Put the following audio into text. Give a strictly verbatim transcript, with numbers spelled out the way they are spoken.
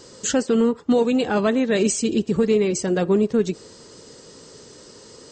شصت و نه معاون اول رئیس اتحاد نویسندگان تاجیک